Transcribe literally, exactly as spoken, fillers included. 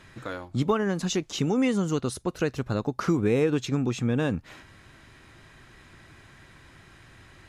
그러니까요. 이번에는 사실 김우민 선수가 더 스포트라이트를 받았고 그 외에도 지금 보시면은